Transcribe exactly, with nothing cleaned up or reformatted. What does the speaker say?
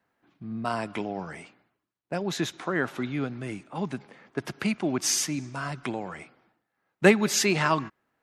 my glory. That was his prayer for you and me. Oh, that, that the people would see my glory. They would see how